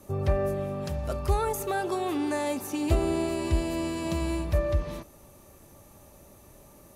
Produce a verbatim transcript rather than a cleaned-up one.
покой смогу найти.